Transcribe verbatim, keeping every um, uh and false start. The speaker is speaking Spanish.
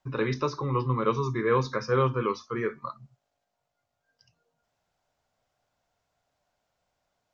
Entrevistas con los numerosos vídeos caseros de los Friedman.